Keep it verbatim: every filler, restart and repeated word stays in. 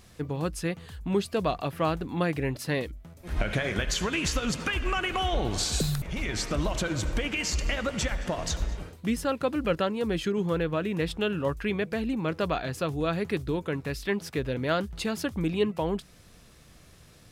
बहुत से मुश्तबा अफराद माइग्रेंट्स हैं। Okay, let's release those big money balls. Here's the Lotto's biggest ever jackpot. बीस साल कबल बरतानिया में शुरू होने वाली नेशनल लॉटरी में पहली मर्तबा ऐसा हुआ है कि दो कंटेस्टेंट्स के दरमियान छियासठ मिलियन पाउंड